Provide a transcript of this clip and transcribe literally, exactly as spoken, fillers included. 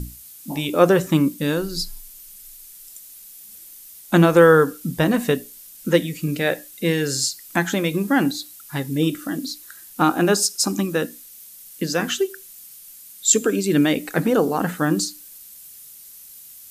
The other thing is, another benefit that you can get is actually making friends. I've made friends. Uh, and that's something that is actually super easy to make. I've made a lot of friends